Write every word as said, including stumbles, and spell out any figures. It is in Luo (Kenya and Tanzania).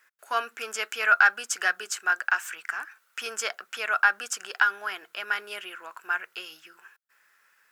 Kuom pinje piero abich gabich mag Afrika, pinje piero abich gi ang'wen ema nie riwruok mar A U.